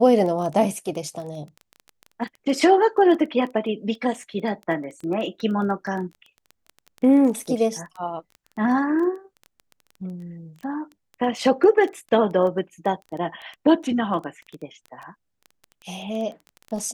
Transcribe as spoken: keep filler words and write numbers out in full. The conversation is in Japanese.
覚えるのは大好きでしたね。あ、で、小学校の時やっぱり理科好きだったんですね。生き物関係うん、好きでしでした。た。ああ、うんそっか。植物と動物だったら、どっちの方が好きでした？えー、私